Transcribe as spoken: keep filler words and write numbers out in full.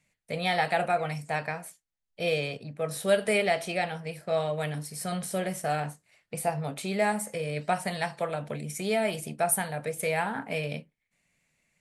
tenía la carpa con estacas. Eh, y por suerte la chica nos dijo, bueno, si son solo esas, esas mochilas, eh, pásenlas por la policía y si pasan la P C A,